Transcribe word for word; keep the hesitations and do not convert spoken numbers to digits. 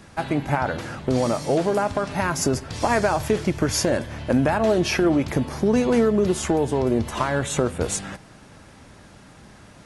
Overlapping pattern. We want to overlap our passes by about fifty percent, and that'll ensure we completely remove the swirls over the entire surface.